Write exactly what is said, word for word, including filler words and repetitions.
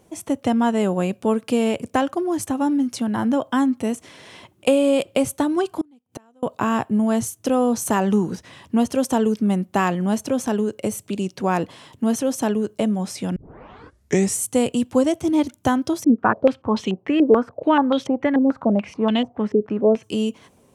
este tema de hoy porque tal como estaba mencionando antes, eh, está muy conectado a nuestra salud, nuestra salud mental, nuestra salud espiritual, nuestra salud emocional. Este, y puede tener tantos impactos positivos cuando sí tenemos conexiones positivos y